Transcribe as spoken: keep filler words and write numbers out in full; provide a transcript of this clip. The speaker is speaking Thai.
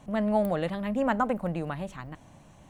มันงงหมดเลยทั้งๆที่มันต้องเป็นคนดีลมาให้ฉัน